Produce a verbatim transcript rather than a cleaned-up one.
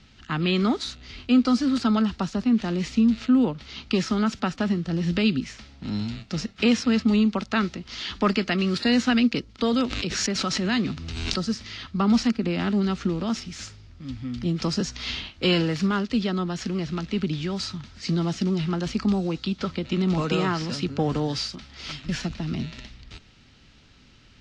a menos, entonces usamos las pastas dentales sin flúor, que son las pastas dentales babies. Mm. Entonces, eso es muy importante, porque también ustedes saben que todo exceso hace daño. Entonces, vamos a crear una fluorosis. Uh-huh. Y entonces, el esmalte ya no va a ser un esmalte brilloso, sino va a ser un esmalte así como huequitos que tiene moteados y poroso. Uh-huh. Exactamente.